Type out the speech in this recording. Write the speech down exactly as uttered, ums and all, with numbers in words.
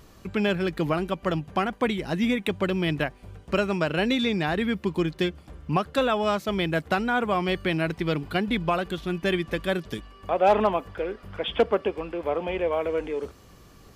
உறுப்பினர்களுக்கு வழங்கப்படும் பணப்படி அதிகரிக்கப்படும் என்ற பிரதமர் ரணிலின் அறிவிப்பு குறித்து மக்கள் அவகாசம் என்ற தன்னார்வ அமைப்பை நடத்தி வரும் கண்டி பாலகிருஷ்ணன் தெரிவித்த கருத்து. சாதாரண மக்கள் கஷ்டப்பட்டு கொண்டு வறுமையில வாழ வேண்டிய ஒரு